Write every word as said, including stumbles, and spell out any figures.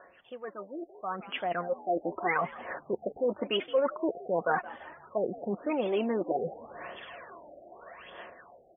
He was a weak find to tread on the table's mouth, which appeared to be full of quicksilver, so it was continually moving.